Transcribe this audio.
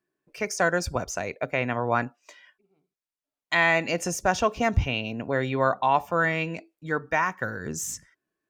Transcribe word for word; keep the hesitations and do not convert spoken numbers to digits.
Kickstarter's website. Okay, number one. And it's a special campaign where you are offering your backers